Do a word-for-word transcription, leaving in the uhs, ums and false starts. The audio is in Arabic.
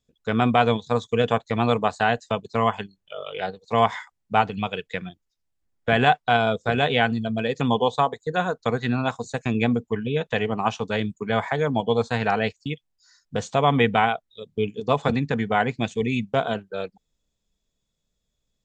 كمان بعد ما بتخلص كليه تقعد كمان اربع ساعات، فبتروح ال- آه، يعني بتروح بعد المغرب كمان. فلا آه، فلا يعني لما لقيت الموضوع صعب كده اضطريت ان انا اخد سكن جنب الكليه، تقريبا عشر دقايق من الكليه وحاجه. الموضوع ده سهل عليا كتير. بس طبعا بيبقى بالاضافه ان انت بيبقى عليك مسؤوليه بقى